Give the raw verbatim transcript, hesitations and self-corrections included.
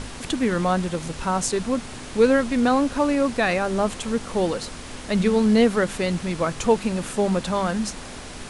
To be reminded of the past, Edward. Whether it be melancholy or gay, I love to recall it, and you will never offend me by talking of former times.